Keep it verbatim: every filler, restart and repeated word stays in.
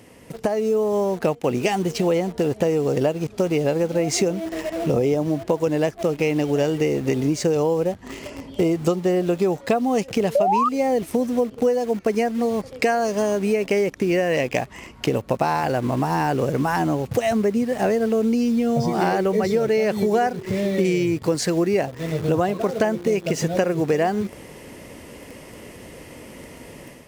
Estadio Caupolicán de Chiguayante, un estadio de larga historia, de larga tradición, lo veíamos un poco en el acto acá inaugural de, del inicio de obra, eh, donde lo que buscamos es que la familia del fútbol pueda acompañarnos cada, cada día que hay actividades acá, que los papás, las mamás, los hermanos puedan venir a ver a los niños, a los mayores, a jugar y con seguridad. Lo más importante es que se está recuperando